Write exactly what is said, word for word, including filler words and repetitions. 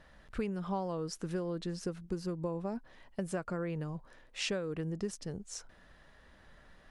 Between the hollows, the villages of Bezubova and Zakharino showed in the distance.